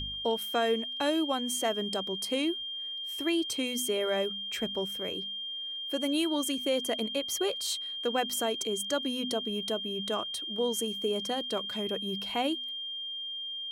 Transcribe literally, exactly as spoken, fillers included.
or phone oh one seven two two, three two zero, three three three. For the New Wolsey Theatre in Ipswich, the website is w w w dot wolsey theatre dot co dot u k.